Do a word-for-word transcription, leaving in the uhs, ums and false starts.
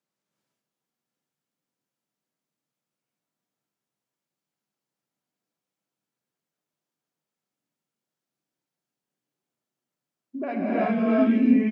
Belki